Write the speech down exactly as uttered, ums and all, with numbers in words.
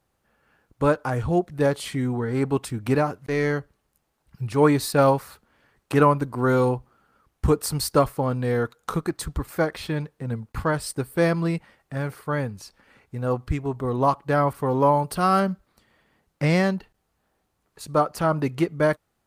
But I hope that you were able to get out there, enjoy yourself, get on the grill, put some stuff on there, cook it to perfection, and impress the family and friends. You know, people were locked down for a long time, and it's about time to get back